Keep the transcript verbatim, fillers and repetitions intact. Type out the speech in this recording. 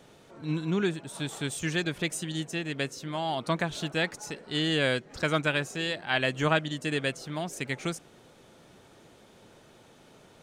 Nous, le, ce, ce sujet de flexibilité des bâtiments en tant qu'architecte est euh, très intéressé à la durabilité des bâtiments. C'est quelque chose